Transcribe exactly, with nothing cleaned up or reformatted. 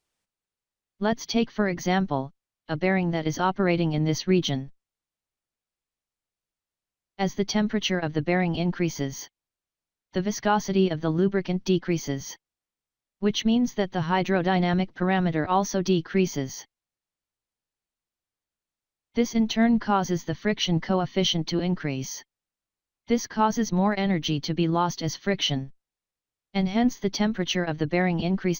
Let's take for example, a bearing that is operating in this region. As the temperature of the bearing increases, the viscosity of the lubricant decreases, which means that the hydrodynamic parameter also decreases. This in turn causes the friction coefficient to increase. This causes more energy to be lost as friction, and hence the temperature of the bearing increases.